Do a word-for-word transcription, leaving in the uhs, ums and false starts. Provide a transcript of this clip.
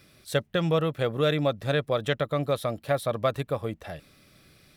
ସେପ୍ଟେମ୍ବରରୁ ଫେବୃଆରୀ ମଧ୍ୟରେ ପର୍ଯ୍ୟଟକଙ୍କ ସଂଖ୍ୟା ସର୍ବାଧିକ ହୋଇଥାଏ ।